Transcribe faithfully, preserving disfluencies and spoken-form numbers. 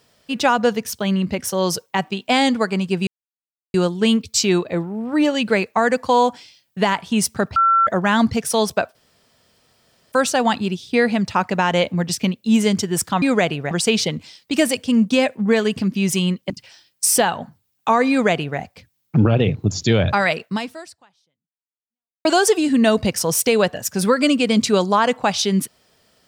job of explaining pixels. At the end, we're going to give you a link to a really great article that he's prepared around pixels. But first, I want you to hear him talk about it. And we're just going to ease into this Are you ready conversation because it can get really confusing. So are you ready, Rick? I'm ready. Let's do it. All right. My first question. For those of you who know pixels, stay with us because we're going to get into a lot of questions